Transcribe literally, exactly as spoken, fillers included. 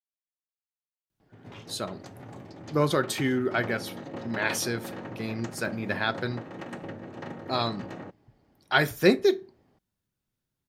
So, those are two, I guess, massive games that need to happen. Um, I think that